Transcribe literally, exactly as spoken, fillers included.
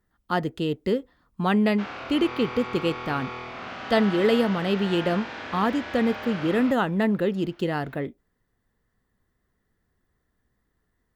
அது கேட்டு மன்னன் திடுக்கிட்டுத் திகைத்தான். தன் இளைய மனைவியிடம் ஆதித்தனுக்கு இரண்டு அண்ணன்கள் இருக்கிறார்கள்.